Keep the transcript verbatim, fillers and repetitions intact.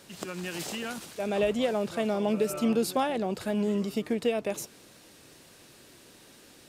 Qui tu vas venir ici, là? La maladie, elle entraîne un manque d'estime de soi, elle entraîne une difficulté à percevoir.